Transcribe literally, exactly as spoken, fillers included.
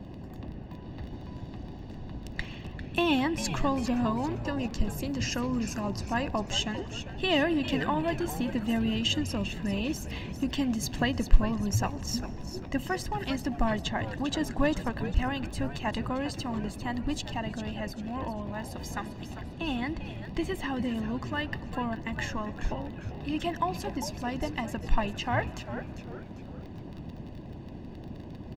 And scroll down till you can see the show results by option. Here you can already see the variations of ways you can display the poll results. The first one is the bar chart, which is great for comparing two categories to understand which category has more or less of something. And this is how they look like for an actual poll. You can also display them as a pie chart.